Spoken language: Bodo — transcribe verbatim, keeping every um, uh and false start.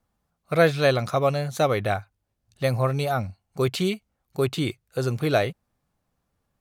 रायज्लायलांखाबानो जाबायदा, लेंहरनि आं, गयथि, गयथि ओजों फैलाय।